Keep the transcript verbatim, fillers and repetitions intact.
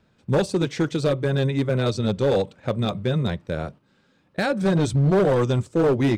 Most of the churches I've been in, even as an adult, have not been like that. Advent is more than four weeks.